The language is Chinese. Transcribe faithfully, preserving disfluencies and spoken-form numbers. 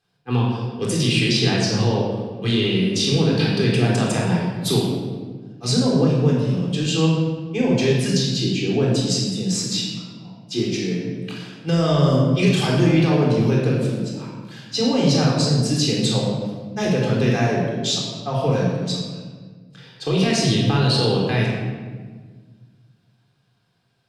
那么我自己学起来之后，我也请我的团队就按照这样来做。老师，那我问一个问题哦，就是说，因为我觉得自己解决问题是一件事情嘛，解决，那一个团队遇到问题会更复杂。先问一下老师，你之前从带的团队大概有多少，到后来有多少人？从一开始研发的时候，我带